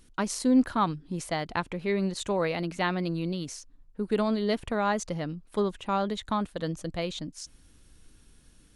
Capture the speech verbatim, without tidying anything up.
"I soon come," he said, after hearing the story and examining Eunice, who could only lift her eyes to him, full of childish confidence and patience.